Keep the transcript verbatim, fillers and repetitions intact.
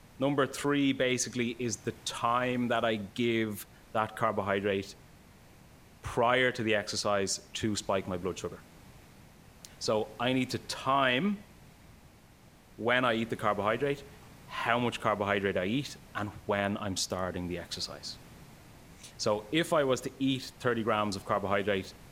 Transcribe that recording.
Number three basically is the time that I give that carbohydrate prior to the exercise to spike my blood sugar. So I need to time when I eat the carbohydrate, how much carbohydrate I eat, and when I'm starting the exercise. So if I was to eat thirty grams of carbohydrate